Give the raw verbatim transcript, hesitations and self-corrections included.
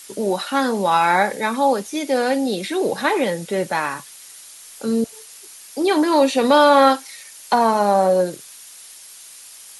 武汉玩儿，然后我记得你是武汉人，对吧？嗯，你有没有什么，呃